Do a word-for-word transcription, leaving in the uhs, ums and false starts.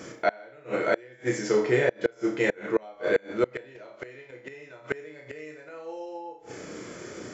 I, I don't know, I guess this is okay. I'm just looking at the graph and then look at it, I'm fading again, I'm fading again, and oh,